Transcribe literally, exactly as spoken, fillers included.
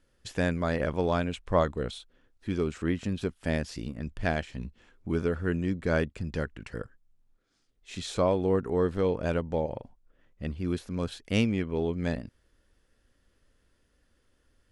Extend my Evelina's progress through those regions of fancy and passion whither her new guide conducted her. She saw Lord Orville at a ball, and he was the most amiable of men.